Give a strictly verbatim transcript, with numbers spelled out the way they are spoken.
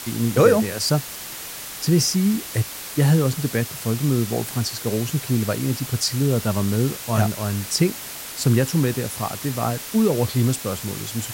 Jo, jo. Der. Så, så vil jeg sige, at jeg havde også en debat på folkemødet, hvor Franciska Rosenkilde var en af de partiledere, der var med, og, ja. en, og en ting, som jeg tog med derfra, det var, at ud over klimaspørgsmålet, som